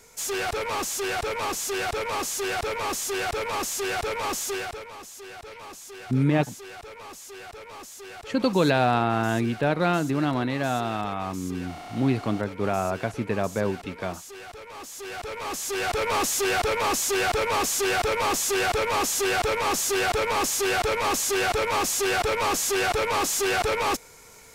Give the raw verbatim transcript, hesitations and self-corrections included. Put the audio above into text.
Demacia, demacia, demacia, demacia, demacia, demacia, demacia, demacia. Me ac- Yo toco la guitarra de una manera mm, muy descontracturada, casi terapéutica.